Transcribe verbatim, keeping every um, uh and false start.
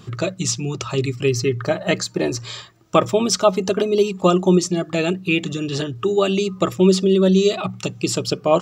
का smooth high refresh rate का experience. Performance काफ़ी तगड़ी मिलेगी। Qualcomm Snapdragon eight generation to वाली परफॉर्मेंस मिलने वाली है अब तक की सबसे पावर